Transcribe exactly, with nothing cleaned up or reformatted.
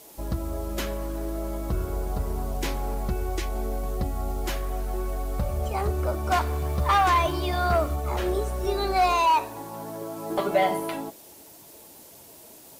Coco, how are you? I miss you. All the best.